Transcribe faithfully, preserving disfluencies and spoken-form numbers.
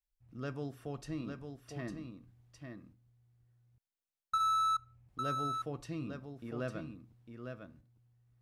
Level fourteen. Level fourteen. ten. Level fourteen. Level eleven. eleven.